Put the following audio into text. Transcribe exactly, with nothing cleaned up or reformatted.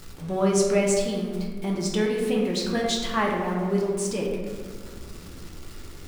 The boy's breast heaved, and his dirty fingers clenched tight around the whittled stick.